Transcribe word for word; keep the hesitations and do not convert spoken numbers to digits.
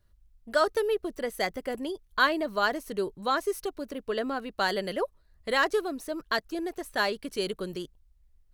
గౌతమీపుత్ర శాతకర్ణి, ఆయన వారసుడు వాసిష్ఠిపుత్రి పులమావి పాలనలో రాజవంశం అత్యున్నత స్థాయికి చేరుకుంది.